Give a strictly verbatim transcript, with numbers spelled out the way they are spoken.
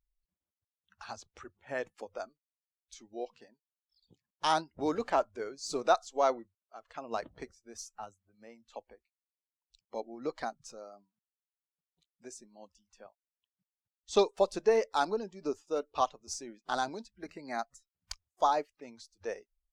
has prepared for them to walk in. And we'll look at those. So that's why we I've kind of like picked this as the main topic. But we'll look at um, this in more detail. So for today, I'm going to do the third part of the series. And I'm going to be looking at five things today